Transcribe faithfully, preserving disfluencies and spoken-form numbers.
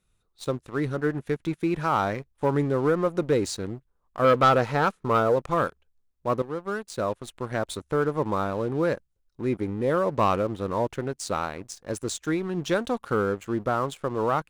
some three hundred fifty feet high, forming the rim of the basin, are about a half mile apart, while the river itself is perhaps a third of a mile in width, leaving narrow bottoms on alternate sides, as the stream in gentle curves rebounds from the rocky